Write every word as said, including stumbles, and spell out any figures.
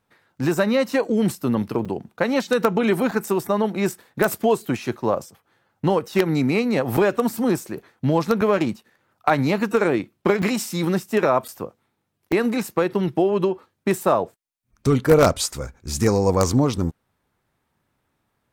для занятия умственным трудом. Конечно, это были выходцы в основном из господствующих классов. Но, тем не менее, в этом смысле можно говорить о некоторой прогрессивности рабства. Энгельс по этому поводу писал: «Только рабство сделало возможным